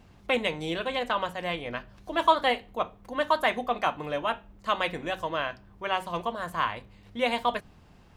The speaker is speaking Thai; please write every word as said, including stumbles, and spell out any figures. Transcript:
เป็นอย่างนี้แล้วก็ยังจะเอามาแสดงอย่างนะกูไม่เข้าใจแบบกูไม่เข้าใจผู้กำกับมึงเลยว่าทำไมถึงเลือกเขามาเวลาซ้อมก็มาสายเรียกให้เข้าไป